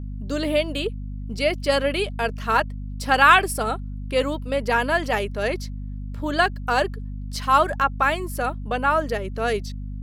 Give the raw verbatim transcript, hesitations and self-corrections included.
दुल्हेन्डी, जे चरड़ी अर्थात छराडसँ के रूपमे जानल जाइत अछि, फूलक अर्क, छाउर आ पानिसँ बनाओल जाइत अछि।